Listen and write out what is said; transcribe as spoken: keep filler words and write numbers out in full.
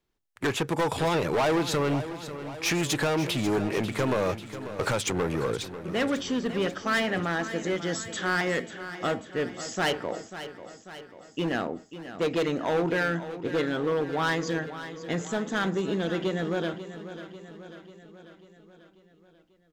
your typical client? Why would someone choose to come to you and, and become a, a customer of yours? They would choose to be a client of mine because they're just tired of the cycle. You know, they're getting older, they're getting a little wiser, and sometimes, they, you know, they're getting a little...